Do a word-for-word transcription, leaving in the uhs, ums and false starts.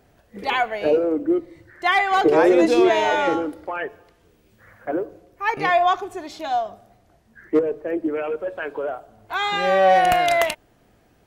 Dari. Hello, good. Dari, welcome How to the doing? show. Fine. Hello? Hi, Dari, welcome to the show. Yeah, thank you. I'm a first time caller. Hey! Yeah.